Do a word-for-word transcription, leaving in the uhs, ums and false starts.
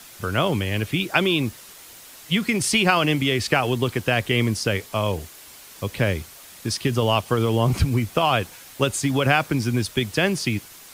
For no, man. If he, I mean, you can see how an N B A scout would look at that game and say, oh, okay, this kid's a lot further along than we thought. Let's see what happens in this Big Ten season.